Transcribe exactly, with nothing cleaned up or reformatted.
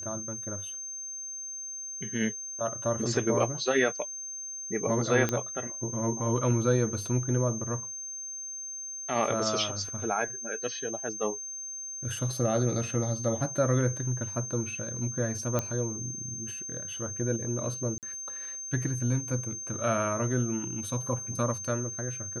بتاع البنك نفسه. مهم. تع- تعرف بس انت الحوار بيبقى ده؟ مزيف بيبقى هو بيبقى مزيف مزيف، اكتر من هو هو بيبقى مزيف بس ممكن نبعت بالرقم. ف... اه بس الشخص العادي ما يقدرش يلاحظ دوت. فالشخص العادي ما يقدرش يلاحظ ده، وحتى الراجل التكنيكال حتى مش ممكن هيستبعد حاجة م- مش شبه كده، لأن أصلا فكرة إن أنت ت- تبقى راجل مثقف وتعرف تعمل حاجة شبه كده